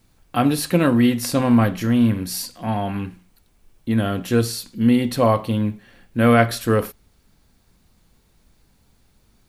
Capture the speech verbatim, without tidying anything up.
I'm just going to read some of my dreams. Um, you know, just me talking, no extra